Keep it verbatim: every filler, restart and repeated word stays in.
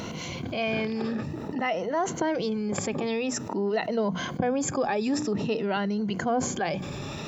and like last time in secondary school like no primary school I used to hate running because like